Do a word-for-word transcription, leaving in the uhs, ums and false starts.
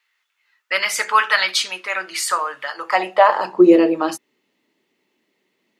Venne sepolta nel cimitero di Solda, località a cui era rimasta